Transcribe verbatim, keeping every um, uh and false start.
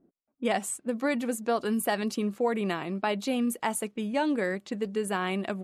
Yes, the bridge was built in seventeen forty-nine by James Essex the Younger to the design of